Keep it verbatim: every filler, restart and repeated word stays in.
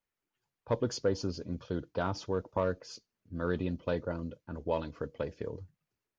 Public spaces include Gasworks Park, Meridian Playground and Wallingford Playfield.